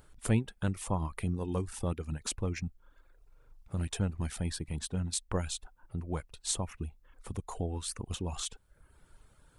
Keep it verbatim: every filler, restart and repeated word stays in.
Faint and far came the low thud of an explosion. Then I turned my face against Ernest's breast and wept softly for the cause that was lost.